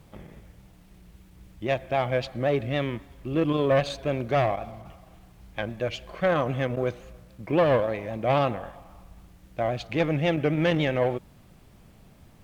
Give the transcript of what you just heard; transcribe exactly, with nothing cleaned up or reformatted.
Yet thou hast made him little less than God, and dost crown him with glory and honor. Thou hast given him dominion over